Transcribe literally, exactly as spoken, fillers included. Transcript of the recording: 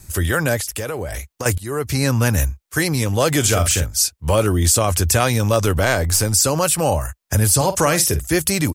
For your next getaway, like European linen, premium luggage options, buttery soft Italian leather bags, and so much more. And it's all priced at fifty to